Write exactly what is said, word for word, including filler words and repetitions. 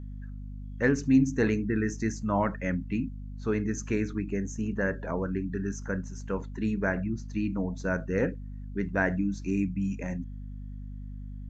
Else means the linked list is not empty. So in this case, we can see that our linked list consists of three values. Three nodes are there with values A, B, and